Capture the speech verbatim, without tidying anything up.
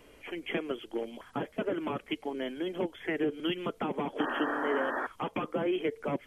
Շուն չեմ զգում, այստեղ էլ մարդիկ ունեն նույն հոգսերը, նույն մտավախությունները, ապագայի հետ կապ